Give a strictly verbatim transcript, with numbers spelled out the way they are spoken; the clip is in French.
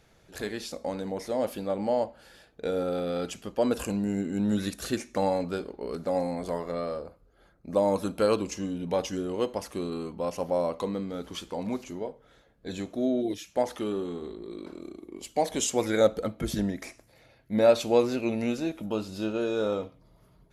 très riche en émotions et finalement euh, tu peux pas mettre une, mu- une musique triste dans, des- dans genre euh, dans une période où tu bah tu es heureux parce que bah ça va quand même toucher ton mood, tu vois. Et du coup, je pense que je pense que je choisirais un, un petit mix. Mais à choisir une musique, bah je dirais euh,